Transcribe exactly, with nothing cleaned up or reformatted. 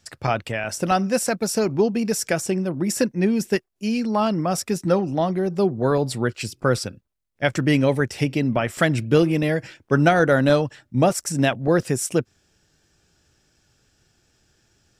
Podcast, and on this episode we'll be discussing the recent news that Elon Musk is no longer the world's richest person. After being overtaken by French billionaire Bernard Arnault, Musk's net worth has slipped